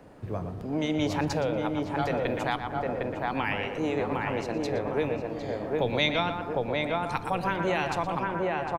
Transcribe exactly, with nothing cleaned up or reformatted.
มีมีชั้นเชิงครับเป็นเป็นแทร็ปเป็นเป็นแทร็ปใหม่ที่ใหม่มีชั้นเชิงซึ่งผมเองก็ผมเองก็ค่อนข้างที่จะชอบทำ